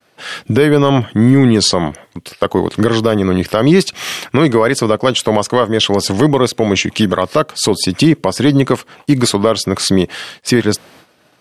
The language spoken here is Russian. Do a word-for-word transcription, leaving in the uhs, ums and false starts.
Дэвином Нюнисом. Вот такой вот гражданин у них там есть. Ну и говорится в докладе, что Москва вмешивалась в выборы с помощью кибератак, соцсетей, посредников и государственных СМИ. Свидетельство